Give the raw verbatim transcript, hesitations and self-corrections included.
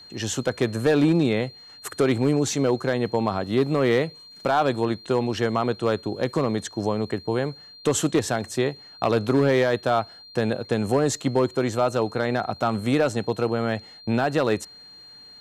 že sú také dve línie, v ktorých my musíme Ukrajine pomáhať. Jedno je, práve kvôli tomu, že máme tu aj tú ekonomickú vojnu, keď poviem, to sú tie sankcie, ale druhé je aj tá, ten, ten vojenský boj, ktorý zvádza Ukrajina a tam výrazne potrebujeme naďalej